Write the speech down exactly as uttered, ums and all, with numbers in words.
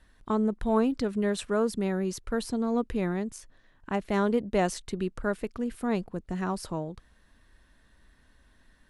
On the point of Nurse Rosemary's personal appearance, I found it best to be perfectly frank with the household.